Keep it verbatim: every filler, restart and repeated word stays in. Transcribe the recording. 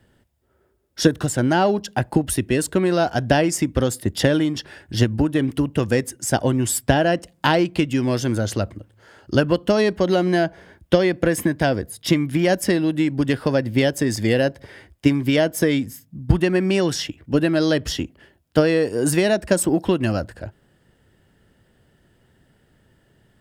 Všetko sa nauč a kúp si pieskomila a daj si proste challenge, že budem túto vec sa o ňu starať, aj keď ju môžem zašlapnúť. Lebo to je podľa mňa, to je presne tá vec. Čím viacej ľudí bude chovať viacej zvierat, tým viacej budeme milší, budeme lepší. To je, zvieratka sú ukľudňovatka.